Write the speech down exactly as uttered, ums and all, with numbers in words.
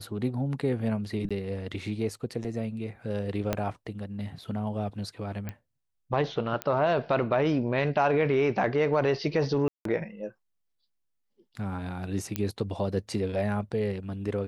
सूरी घूम के फिर हम सीधे ऋषिकेश को चले जाएंगे रिवर राफ्टिंग करने। सुना होगा आपने उसके बारे में। भाई सुना तो है, पर भाई मेन टारगेट यही था कि एक बार ऋषिकेश जरूर गए हैं यार। हाँ यार, ऋषिकेश तो बहुत अच्छी जगह है। यहाँ पे मंदिर